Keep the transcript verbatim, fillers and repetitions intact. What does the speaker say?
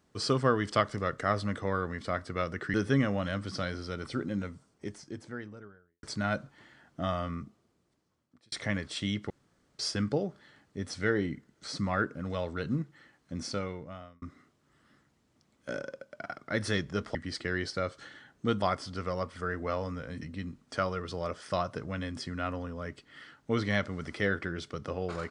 So far, we've talked about cosmic horror, and we've talked about the cre- the thing I want to emphasize is that it's written in a it's it's very literary. It's not um, just kind of cheap or simple. It's very smart and well written, and so um, uh, I'd say the creepy, scary stuff, but lots developed very well, and the, you can tell there was a lot of thought that went into not only like what was going to happen with the characters, but the whole like